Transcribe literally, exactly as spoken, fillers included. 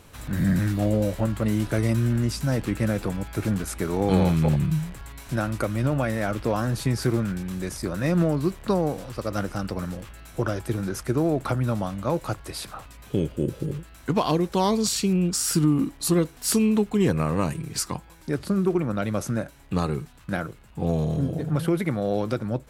うん、もう本当にいい加減にしないといけないと思ってるんですけど、うん、なんか目の前にあると安心するんですよね。もうずっと坂谷さんのところにもおられてるんですけど、紙の漫画を買ってしまう。ほうほうほう。やっぱあると安心する。それは積んどくにはならないんですか？いや、積んどくにもなりますね。なるなる。お、まあ、正直もうだって持っ